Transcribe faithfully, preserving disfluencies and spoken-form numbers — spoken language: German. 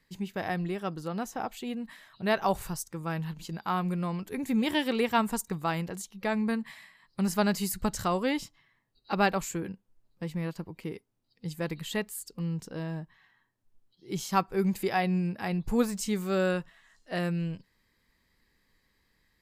ich mich bei einem Lehrer besonders verabschieden und er hat auch fast geweint, hat mich in den Arm genommen und irgendwie mehrere Lehrer haben fast geweint, als ich gegangen bin und es war natürlich super traurig, aber halt auch schön, weil ich mir gedacht habe, okay, ich werde geschätzt und äh, ich habe irgendwie ein, ein positive, ähm,